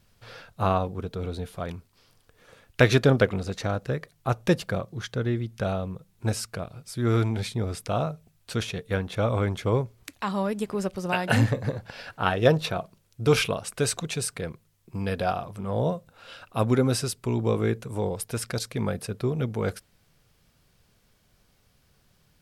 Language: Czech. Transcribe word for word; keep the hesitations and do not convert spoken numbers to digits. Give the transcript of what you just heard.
a bude to hrozně fajn. Takže to jenom takhle na začátek. A teďka už tady vítám dneska svého dnešního hosta, což je Janča. Ahoj, Jančo. Ahoj, děkuji za pozvání. A Janča došla z Tesku Českém nedávno a budeme se spolu bavit o steskařském mindsetu, nebo jak